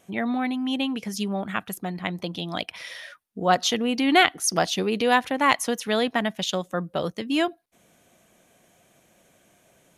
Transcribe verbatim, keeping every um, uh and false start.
your morning meeting because you won't have to spend time thinking like, what should we do next? What should we do after that? So it's really beneficial for both of you.